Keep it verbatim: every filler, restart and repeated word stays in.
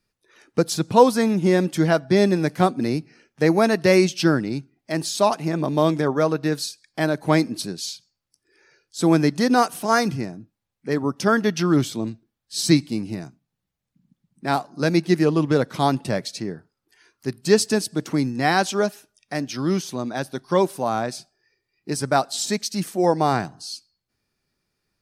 But supposing him to have been in the company, they went a day's journey and sought him among their relatives and acquaintances. So when they did not find him, they returned to Jerusalem seeking him. Now, let me give you a little bit of context here. The distance between Nazareth and Jerusalem, as the crow flies, is about sixty-four miles.